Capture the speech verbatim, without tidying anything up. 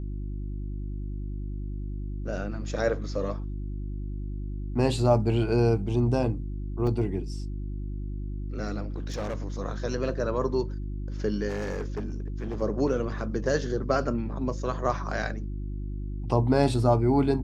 لا انا مش عارف بصراحة. ماشي صح، بر... آه، برندان رودريجرز. لا لا ما كنتش اعرفه بصراحة. خلي بالك انا برضو في ال في ال في ليفربول انا ما حبيتهاش غير بعد ما محمد صلاح راح يعني. طب ماشي صح، بيقول